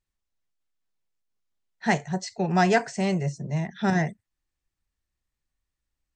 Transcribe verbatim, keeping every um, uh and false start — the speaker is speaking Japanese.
はい、はちこ、まあ、約せんえんですね。はい。